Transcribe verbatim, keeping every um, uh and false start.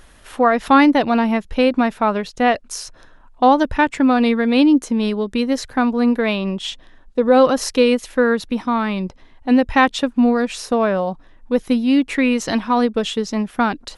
For I find that when I have paid my father's debts, all the patrimony remaining to me will be this crumbling grange, the row of scathed firs behind, and the patch of moorish soil, with the yew trees and holly bushes in front.